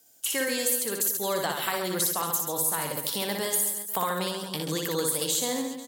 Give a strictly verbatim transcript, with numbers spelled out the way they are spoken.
Curious to explore the highly responsible side of cannabis, farming, and legalization?